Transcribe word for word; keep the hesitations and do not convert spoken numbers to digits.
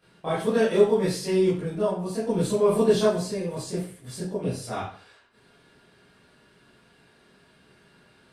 Mas quando eu comecei, eu falei, não, você começou, mas eu vou deixar você, você, você começar.